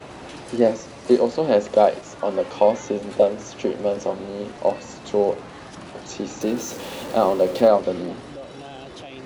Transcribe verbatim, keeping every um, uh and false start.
Yes, it also has guides on the cause, symptoms, treatments of knee osteoarthritis, and on the care of the knee.